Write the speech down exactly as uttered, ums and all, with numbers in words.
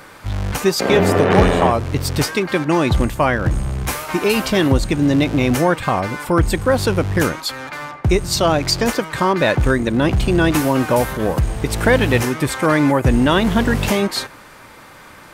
This gives the Warthog its distinctive noise when firing. The A ten was given the nickname Warthog for its aggressive appearance. It saw extensive combat during the nineteen ninety-one Gulf War. It's credited with destroying more than nine hundred tanks,